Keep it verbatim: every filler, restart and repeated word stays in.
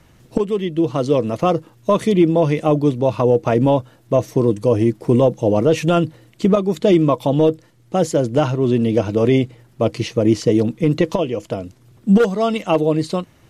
حدود دو هزار نفر آخر ماه اوگوست با هواپیما به فرودگاه کولاب آورده شدند که به گفته این مقامات پس از ده روز نگهداری به کشور سوم انتقال یافتند. بحران افغانستان